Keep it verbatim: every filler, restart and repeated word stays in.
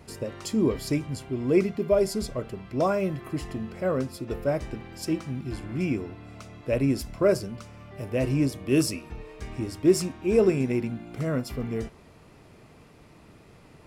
that two of Satan's related devices are to blind Christian parents to the fact that Satan is real, that he is present, and that he is busy. He is busy alienating parents from their